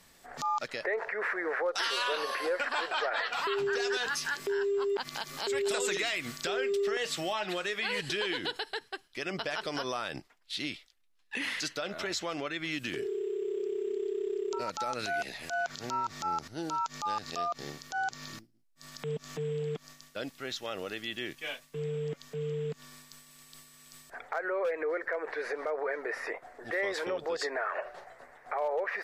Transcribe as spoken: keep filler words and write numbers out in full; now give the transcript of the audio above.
Okay. Thank you for your vote, Suzanne Pierre. Goodbye. Damn it. Tricked us again. Don't press one, whatever you do. Get him back on the line. Gee. Just don't press one, whatever you do. Oh, I've done it again. Don't press one, whatever you do. Okay. Hello and welcome to Zimbabwe Embassy. There is nobody now. Our office